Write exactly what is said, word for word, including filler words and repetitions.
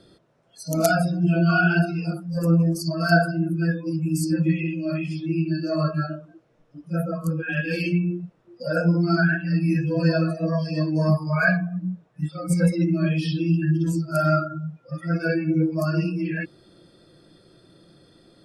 صلاة الجماعة أفضل من صلاة الفرد بسبع وعشرين درجة متفق عليه. ولهما عن أبي هريرة رضي الله عنه بخمسة وعشرين جزءا وكذا للبخاري